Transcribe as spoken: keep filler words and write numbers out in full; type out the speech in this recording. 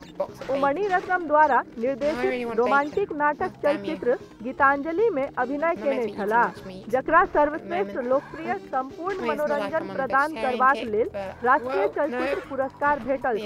मणि रत्नम द्वारा निर्देशित रोमांटिक नाटक चलचित्र गीतांजलि में अभिनय केने छला, जकरा सर्वश्रेष्ठ लोकप्रिय संपूर्ण मनोरंजन प्रदान करबाक लेल राष्ट्रीय चलचित्र पुरस्कार भेटल।